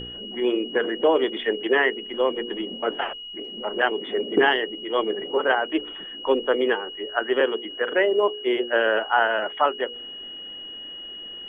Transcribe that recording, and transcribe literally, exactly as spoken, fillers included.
di un territorio di centinaia di chilometri quadrati, parliamo di centinaia di chilometri quadrati contaminati a livello di terreno e eh, a falde